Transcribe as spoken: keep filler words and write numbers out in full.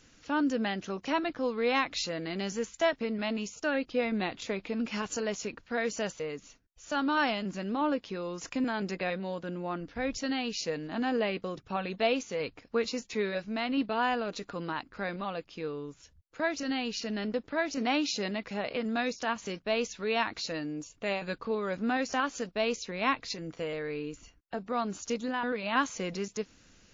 fundamental chemical reaction and as a step in many stoichiometric and catalytic processes. Some ions and molecules can undergo more than one protonation and are labeled polybasic, which is true of many biological macromolecules. Protonation and deprotonation occur in most acid-base reactions. They are the core of most acid-base reaction theories. A Bronsted-Lowry acid is defined